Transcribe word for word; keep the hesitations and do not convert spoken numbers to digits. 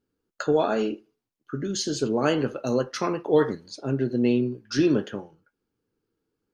Kawai produces a line of electronic organs under the name Dreamatone.